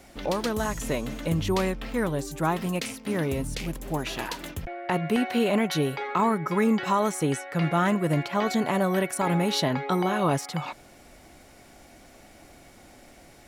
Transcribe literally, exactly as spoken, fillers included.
or relaxing, enjoy a peerless driving experience with Porsche. At B P Energy, our green policies combined with intelligent analytics automation allow us to